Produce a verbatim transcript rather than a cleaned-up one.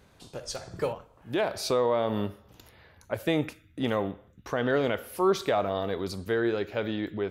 But sorry, go on. Yeah, so um, I think, you know, primarily when I first got on, it was very like heavy with